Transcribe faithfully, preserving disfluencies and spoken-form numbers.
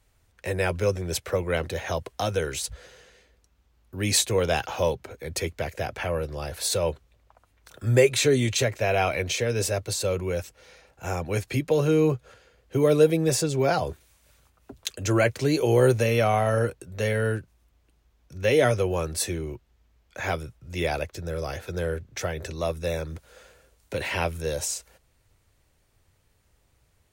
and now building this program to help others restore that hope and take back that power in life. So make sure you check that out and share this episode with um, with people who who are living this as well, directly, or they are they're they are the ones who have the addict in their life and they're trying to love them, but have this